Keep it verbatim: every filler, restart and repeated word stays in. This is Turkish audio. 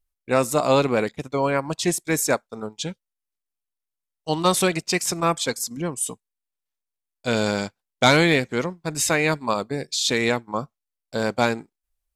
Biraz daha ağır bir hareket. Ve oynanma chest press yaptın önce. Ondan sonra gideceksin ne yapacaksın biliyor musun? Ee, Ben öyle yapıyorum. Hadi sen yapma abi. Şey yapma. Ee, ben